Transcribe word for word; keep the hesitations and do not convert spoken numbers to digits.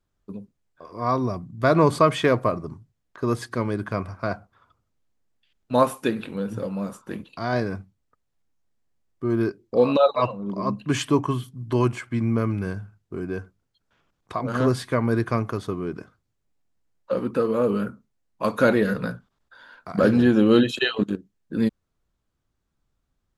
Valla ben olsam şey yapardım. Klasik Amerikan. Ha. Mustang mesela, Mustang. Aynen. Böyle Onlardan alt- alırdım. altmış dokuz Dodge bilmem ne. Böyle. Tam Aha. klasik Amerikan kasa böyle. Tabii tabii abi. Akar yani. Bence Aynen. de böyle şey olacak.